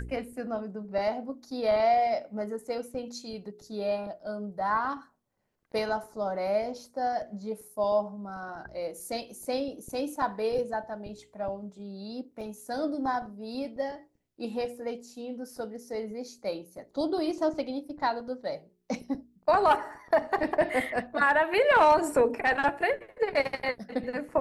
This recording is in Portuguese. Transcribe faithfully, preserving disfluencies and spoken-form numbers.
esqueci o nome do verbo, que é, mas eu sei o sentido, que é andar pela floresta de forma, é, sem, sem, sem saber exatamente para onde ir, pensando na vida e refletindo sobre sua existência. Tudo isso é o significado do verbo. Olá! Maravilhoso! Quero aprender.